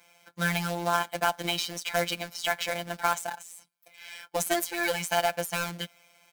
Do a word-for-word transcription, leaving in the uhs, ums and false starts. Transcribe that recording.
learning a lot about the nation's charging infrastructure in the process. Well, since we released that episode, the